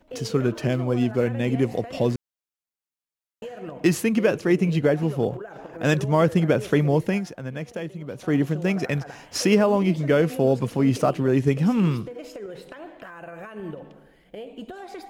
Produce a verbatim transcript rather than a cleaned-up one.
to sort of determine whether you've got a negative or positive is think about three things you're grateful for. And then tomorrow think about three more things, and the next day think about three different things, and see how long you can go for before you start to really think, hmm,